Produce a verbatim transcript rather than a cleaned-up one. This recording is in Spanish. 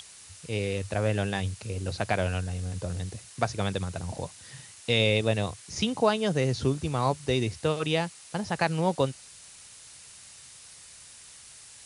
eh, a través del online, que lo sacaron online eventualmente. Básicamente mataron el juego. Eh, bueno, cinco años desde su última update de historia, van a sacar nuevo contenido